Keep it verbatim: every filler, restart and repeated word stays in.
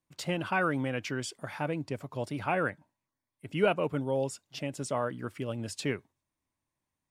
ten hiring managers are having difficulty hiring. If you have open roles, chances are you're feeling this too.